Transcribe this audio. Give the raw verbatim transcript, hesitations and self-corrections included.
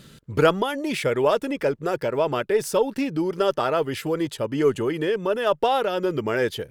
બ્રહ્માંડની શરૂઆતની કલ્પના કરવા માટે સૌથી દૂરના તારાવિશ્વોની છબીઓ જોઈને મને અપાર આનંદ મળે છે.